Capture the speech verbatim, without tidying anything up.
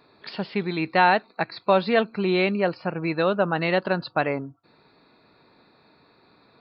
accessibilitat exposi el client i el servidor de manera transparent.